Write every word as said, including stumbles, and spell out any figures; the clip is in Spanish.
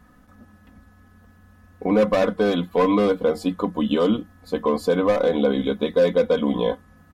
Una parte del fondo de Francisco Pujol se conserva en la Biblioteca de Cataluña.